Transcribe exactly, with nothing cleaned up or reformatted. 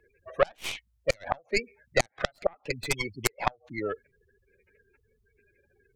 fresh, they're healthy. Dak Prescott continues to get healthier